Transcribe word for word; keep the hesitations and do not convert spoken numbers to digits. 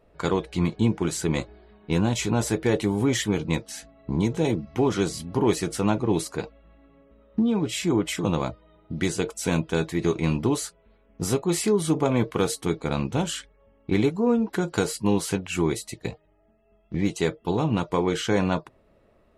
короткими импульсами, иначе нас опять вышвырнет. Не дай Боже сбросится нагрузка. Не учи ученого, без акцента ответил индус, закусил зубами простой карандаш и легонько коснулся джойстика. Витя, плавно повышая напор